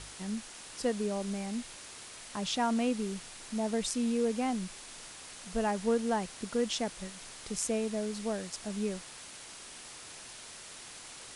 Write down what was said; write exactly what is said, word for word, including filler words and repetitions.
said the old man. "I shall maybe never see you again, but I would like the Good Shepherd to say those words of you."